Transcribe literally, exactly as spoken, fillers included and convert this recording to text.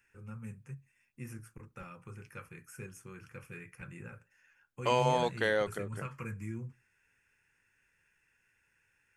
internamente y se exportaba pues el café excelso, el café de calidad. Hoy día Ok, eh, ok, pues ok. hemos aprendido